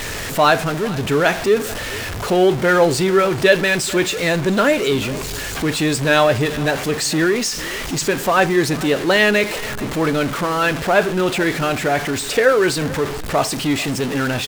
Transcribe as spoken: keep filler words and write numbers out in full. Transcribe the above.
five hundred, the Directive, Cold Barrel Zero, Dead Man Switch, and The Night Agent, which is now a hit Netflix series. He spent five years at The Atlantic, reporting on crime, private military contractors, terrorism pro- prosecutions, and international